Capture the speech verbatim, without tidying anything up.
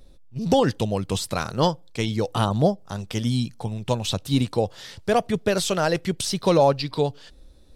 molto molto strano, che io amo, anche lì con un tono satirico, però più personale, più psicologico,